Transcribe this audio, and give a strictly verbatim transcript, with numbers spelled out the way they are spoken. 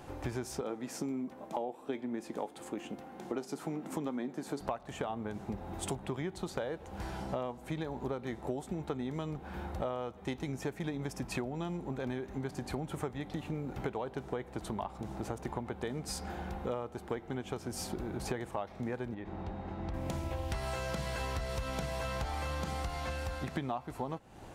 dieses äh, Wissen auch regelmäßig aufzufrischen, weil das das Fundament ist fürs praktische Anwenden. Strukturiert zur Seite, äh, viele oder die großen Unternehmen äh, tätigen sehr viele Investitionen und eine Investition zu verwirklichen bedeutet, Projekte zu machen. Das heißt, die Kompetenz äh, des Projektmanagers ist sehr gefragt, mehr denn je. Ich bin nach wie vor noch